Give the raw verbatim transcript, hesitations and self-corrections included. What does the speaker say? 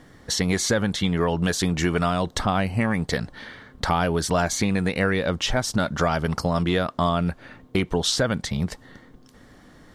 Missing is seventeen-year-old missing juvenile Ty Harrington. Ty was last seen in the area of Chestnut Drive in Columbia on April seventeenth.